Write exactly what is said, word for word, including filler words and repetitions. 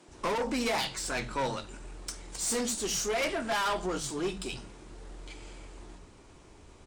O B X, I call it. Since the Schrader valve was leaking,